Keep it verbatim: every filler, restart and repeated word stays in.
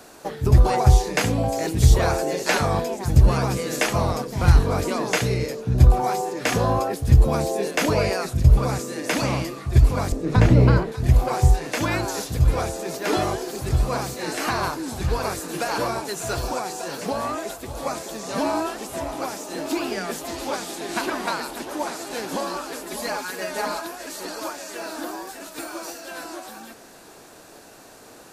The question and the shout is out for what it's all about. Yo, the question is the question where, the question when, the question how, the question which, the question y'all, the question how, the question about. It's a question. What? It's the question y'all. It's the question where, it's the question how, the question what, it's the shout it out. It's the question.